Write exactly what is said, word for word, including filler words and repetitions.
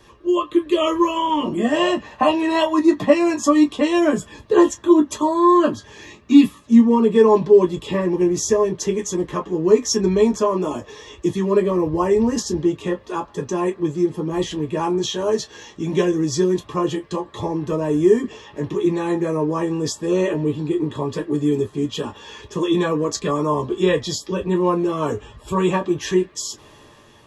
What could go wrong, yeah? Hanging out with your parents or your carers. That's good times. If you want to get on board, you can. We're going to be selling tickets in a couple of weeks. In the meantime, though, if you want to go on a waiting list and be kept up to date with the information regarding the shows, you can go to the resilience project dot com dot a u and put your name down on a waiting list there, and we can get in contact with you in the future to let you know what's going on. But yeah, just letting everyone know, three happy tricks.